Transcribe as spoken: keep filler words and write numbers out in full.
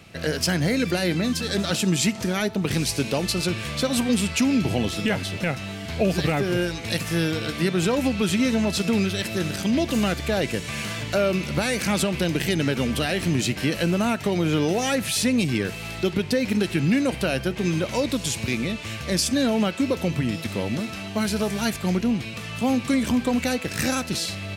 Het zijn hele blije mensen. En als je muziek draait, dan beginnen ze te dansen. Zelfs op onze tune begonnen ze te dansen. Ja, ja. Ongebruikelijk. Echt, uh, echt, uh, die hebben zoveel plezier in wat ze doen. Het is echt een genot om naar te kijken. Um, wij gaan zo meteen beginnen met ons eigen muziekje. En daarna komen ze live zingen hier. Dat betekent dat je nu nog tijd hebt om in de auto te springen en snel naar Cuba Compagnie te komen, waar ze dat live komen doen. Gewoon kun je gewoon komen kijken, gratis.